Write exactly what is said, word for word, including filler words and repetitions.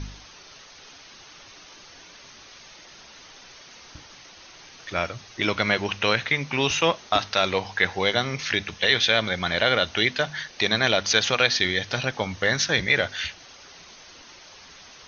Claro. Y lo que me gustó es que incluso hasta los que juegan free to play, o sea, de manera gratuita, tienen el acceso a recibir estas recompensas y mira,